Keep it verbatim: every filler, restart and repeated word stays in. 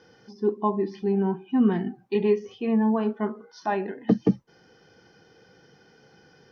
So obviously not human, it is hidden away from outsiders.